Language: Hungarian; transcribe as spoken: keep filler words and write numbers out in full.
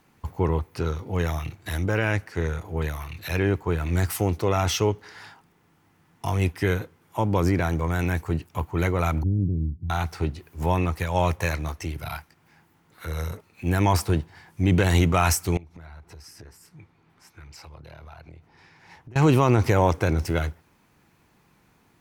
akkor ott olyan emberek, olyan erők, olyan megfontolások, amik abba az irányba mennek, hogy akkor legalább gondoljuk át, hogy vannak-e alternatívák. Nem azt, hogy miben hibáztunk, mert hát ezt, ezt, ezt nem szabad elvárni. De hogy vannak-e alternatívák?